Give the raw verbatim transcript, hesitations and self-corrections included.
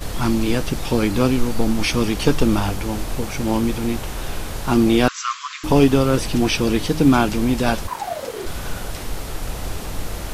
امنیت پایداری رو با مشارکت مردم. خب شما میدونید امنیت زمانی پایدار است که مشارکت مردمی در